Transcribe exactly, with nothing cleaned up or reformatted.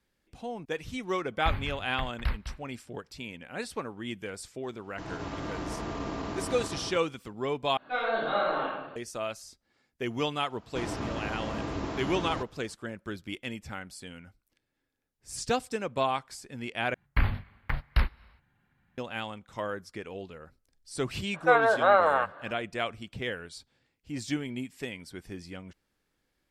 poem that he wrote about Neil Allen in twenty fourteen. And I just want to read this for the record because this goes to show that the robot replace us. They will not replace Neil Allen. They will not replace Grant Brisbee anytime soon. Stuffed in a box in the attic, Neil Allen cards get older. So he grows younger, and I doubt he cares. He's doing neat things with his young...